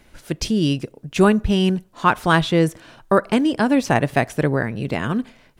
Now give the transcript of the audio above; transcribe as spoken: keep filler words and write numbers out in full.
fatigue, joint pain, hot flashes, or any other side effects that are wearing you down,